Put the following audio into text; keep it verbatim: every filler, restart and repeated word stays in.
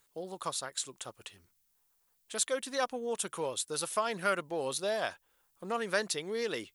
All the Cossacks looked up at him. "Just go to the upper watercourse. There's a fine herd of boars there. I'm not inventing, really.